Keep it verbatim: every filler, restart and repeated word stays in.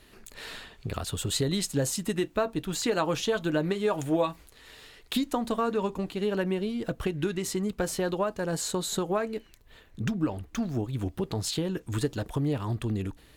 Grâce aux socialistes, la Cité des Papes est aussi à la recherche de la meilleure voie. Qui tentera de reconquérir la mairie après deux décennies passées à droite à la sauce rouague ? Doublant tous vos rivaux potentiels, vous êtes la première à entonner le coup.